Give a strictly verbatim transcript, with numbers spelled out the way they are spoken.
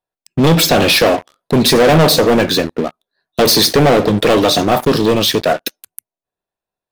No obstant això, considerem el següent exemple: el sistema de control de semàfors d'una ciutat.